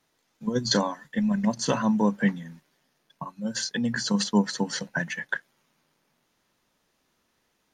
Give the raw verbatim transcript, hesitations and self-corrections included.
Words are, in my not-so-humble opinion, our most inexhaustible source of magic.